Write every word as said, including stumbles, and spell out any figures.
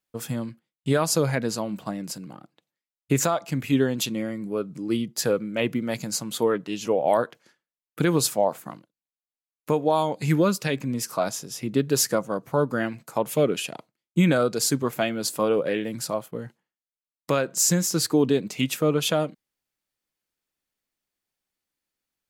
of him, he also had his own plans in mind. He thought computer engineering would lead to maybe making some sort of digital art, but it was far from it. But while he was taking these classes, he did discover a program called Photoshop. You know, the super famous photo editing software. But since the school didn't teach Photoshop,